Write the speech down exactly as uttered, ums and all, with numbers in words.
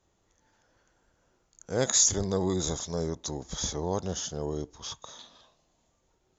экстренный вызов на ютуб сегодняшний выпуск